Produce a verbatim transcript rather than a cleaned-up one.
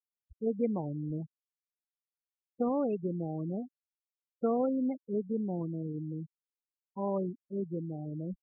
Hegemon. To hegemone, toin hegemonein, oi hegemone.